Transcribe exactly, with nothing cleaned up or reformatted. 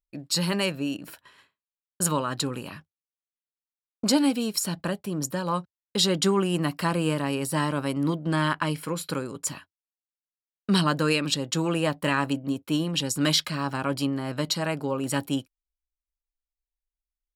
Genevieve, zvolá Julia. Genevieve sa predtým zdalo, že Juliina kariéra je zároveň nudná aj frustrujúca. Mala dojem, že Julia trávi dni tým, že zmeškáva rodinné večere kvôli zatýkaniu.